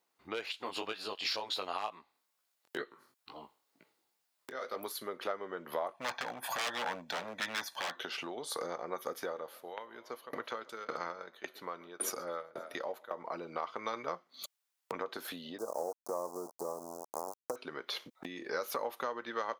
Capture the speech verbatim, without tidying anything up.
möchten und somit ist auch die Chance dann haben. Ja. Ja. Ja, da mussten wir einen kleinen Moment warten nach der Umfrage und dann ging es praktisch los. Äh, anders als Jahr davor, wie uns der Frank mitteilte, äh, kriegte man jetzt äh, die Aufgaben alle nacheinander und hatte für jede Aufgabe dann ein Zeitlimit. Die erste Aufgabe, die wir hatten,